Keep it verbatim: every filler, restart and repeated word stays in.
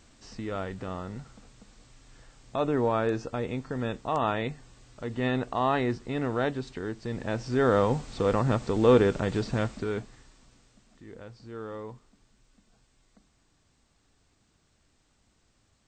C I done. Otherwise, I increment I. Again, I is in a register. It's in S zero, so I don't have to load it. I just have to do S zero